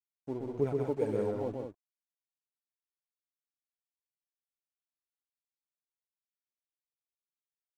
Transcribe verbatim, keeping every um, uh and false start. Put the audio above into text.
pura copia de Dragon Ball.